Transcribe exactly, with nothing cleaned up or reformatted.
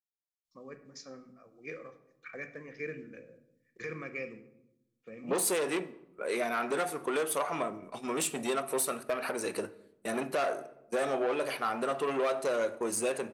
مواد مثلا، او يقرا في حاجات تانية غير ال- غير مجاله، فاهمني؟ بص، هي دي يعني عندنا في الكليه بصراحه ما هم مش مدينك فرصه انك تعمل حاجه زي كده. يعني انت زي ما بقول لك احنا عندنا طول الوقت كويزات